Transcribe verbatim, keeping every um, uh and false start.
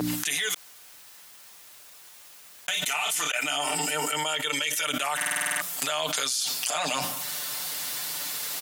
to hear that. Thank God for that. Now, am, am I going to make that a doctor? No, because I don't know.